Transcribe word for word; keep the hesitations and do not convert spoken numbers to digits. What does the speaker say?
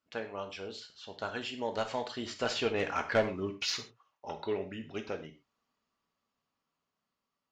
Mountain Rangers sont un régiment d'infanterie stationné à Kamloops, en Colombie-Britannique.